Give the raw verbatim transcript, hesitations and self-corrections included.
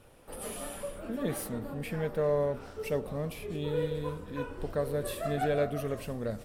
Nic, musimy to przełknąć i, i pokazać w niedzielę dużo lepszą grę.